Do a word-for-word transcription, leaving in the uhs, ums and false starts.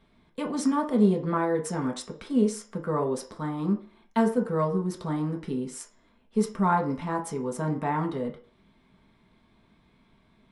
It was not that he admired so much the piece the girl was playing as the girl who was playing the piece. His pride in Patsy was unbounded.